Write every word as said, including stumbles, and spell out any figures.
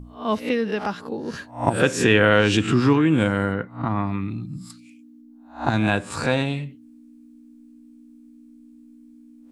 en fil de parcours? En fait, c'est euh, j'ai toujours eu une, euh, un, un attrait